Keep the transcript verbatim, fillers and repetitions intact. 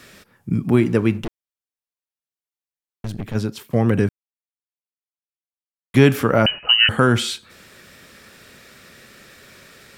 we that we do is because it's formative. Good for us to rehearse